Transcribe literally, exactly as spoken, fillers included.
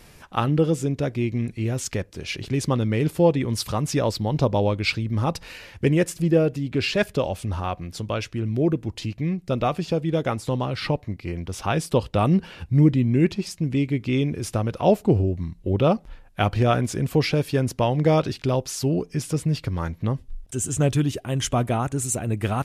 Andere sind dagegen eher skeptisch. Ich lese mal eine Mail vor, die uns Franzi aus Montabaur geschrieben hat. Wenn jetzt wieder die Geschäfte offen haben, zum Beispiel Modeboutiquen, dann darf ich ja wieder ganz normal shoppen gehen. Das heißt doch dann, nur die nötigsten Wege gehen ist damit aufgehoben, oder? R P A eins Infochef Jens Baumgart, ich glaube, so ist das nicht gemeint, ne? Das ist natürlich ein Spagat, das ist eine Grat